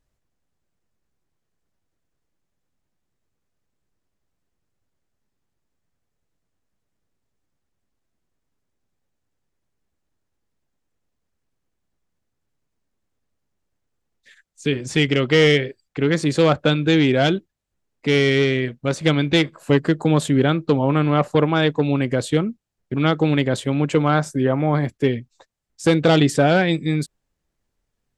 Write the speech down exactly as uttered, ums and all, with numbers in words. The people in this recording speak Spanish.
Sí, sí, creo que, creo que se hizo bastante viral, que básicamente fue que como si hubieran tomado una nueva forma de comunicación, era una comunicación mucho más, digamos, este, centralizada en, en